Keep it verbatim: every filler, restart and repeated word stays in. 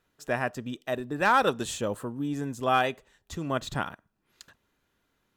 that had to be edited out of the show for reasons like too much time.